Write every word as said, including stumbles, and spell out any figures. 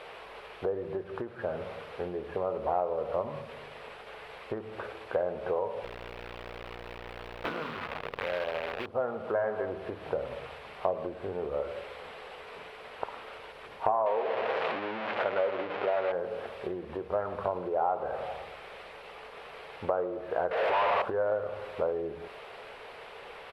There is description in the Srimad Bhagavatam, fifth canto, uh, different planetary systems of this universe. How each and every planet is different from the other by its atmosphere, by its